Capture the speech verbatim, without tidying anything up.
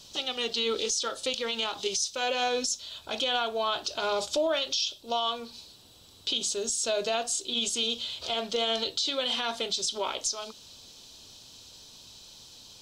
thing I'm going to do is start figuring out these photos. Again, I want uh, four inch long pieces, so that's easy, and then two and a half inches wide. So I'm